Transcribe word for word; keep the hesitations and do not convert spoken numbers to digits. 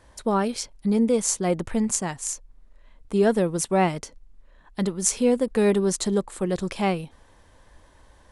white, and in this lay the princess. The other was red, and it was here that Gerda was to look for little Kay.